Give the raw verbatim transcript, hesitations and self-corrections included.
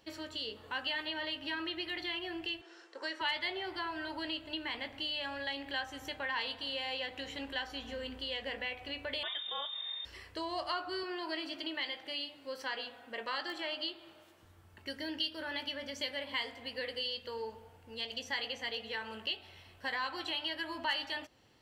सोचिए आगे आने वाले एग्जाम भी बिगड़ जाएंगे उनके, तो कोई फ़ायदा नहीं होगा। उन लोगों ने इतनी मेहनत की है, ऑनलाइन क्लासेस से पढ़ाई की है या ट्यूशन क्लासेस ज्वाइन की है, घर बैठ के भी पढ़े, तो अब उन लोगों ने जितनी मेहनत की वो सारी बर्बाद हो जाएगी, क्योंकि उनकी कोरोना की वजह से अगर हेल्थ बिगड़ गई तो यानी कि सारे के सारे एग्ज़ाम उनके ख़राब हो जाएंगे। अगर वो बाई चांस